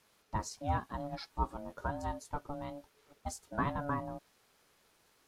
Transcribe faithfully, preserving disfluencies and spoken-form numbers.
Das hier angesprochene Konsensdokument ist meiner Meinung